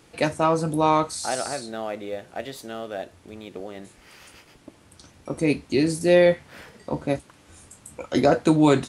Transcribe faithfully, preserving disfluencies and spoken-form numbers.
a thousand blocks? I don't I have no idea. I just know that we need to win. Okay, is there... Okay. I got the wood.